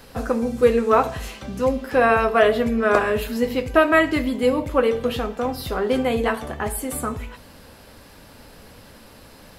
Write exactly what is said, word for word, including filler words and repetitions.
comme vous pouvez le voir. Donc euh, voilà, j'aime, euh, je vous ai fait pas mal de vidéos pour les prochains temps sur les nail art assez simples.